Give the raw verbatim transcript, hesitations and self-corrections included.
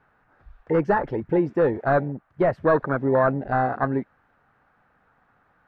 Exactly, please do. Um, yes, welcome everyone. Uh, I'm Luke.